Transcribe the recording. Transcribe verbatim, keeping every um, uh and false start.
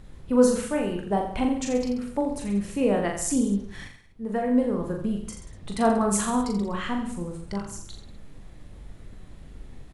He was afraid of that penetrating, faltering fear that seemed, in the very middle of a beat, to turn one's heart into a handful of dust.